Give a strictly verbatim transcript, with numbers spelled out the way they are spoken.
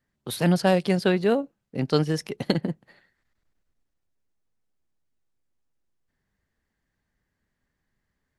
¿Usted no sabe quién soy yo? Entonces, ¿qué?